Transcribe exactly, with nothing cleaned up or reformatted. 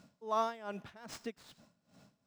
rely on past experience